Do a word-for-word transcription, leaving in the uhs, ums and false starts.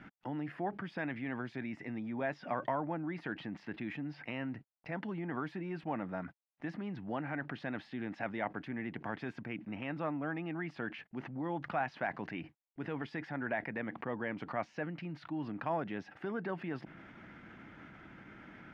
Only four percent of universities in the U S are R one research institutions, and Temple University is one of them. This means one hundred percent of students have the opportunity to participate in hands-on learning and research with world-class faculty. With over six hundred academic programs across seventeen schools and colleges, Philadelphia's